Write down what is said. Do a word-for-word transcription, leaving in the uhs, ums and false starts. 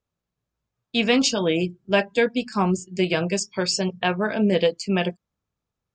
Eventually, Lecter becomes the youngest person ever admitted to medical school.